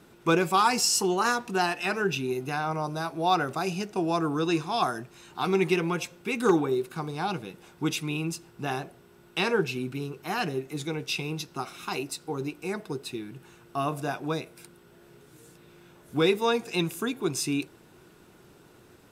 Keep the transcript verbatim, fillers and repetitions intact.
But if I slap that energy down on that water, if I hit the water really hard, I'm going to get a much bigger wave coming out of it, which means that energy being added is going to change the height or the amplitude of that wave. Wavelength and frequency